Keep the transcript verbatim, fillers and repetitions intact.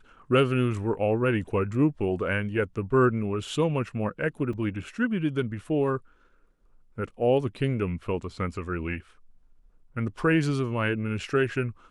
Revenues were already quadrupled, and yet the burden was so much more equitably distributed than before that all the kingdom felt a sense of relief. And the praises of my administration